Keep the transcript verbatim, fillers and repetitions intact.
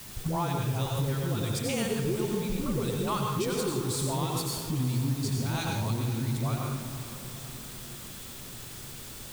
private healthcare clinics, and it will be permanent, not just a response to the recent backlog in the